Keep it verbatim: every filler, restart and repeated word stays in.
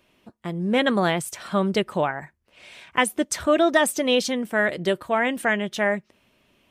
and minimalist home decor. As the total destination for decor and furniture,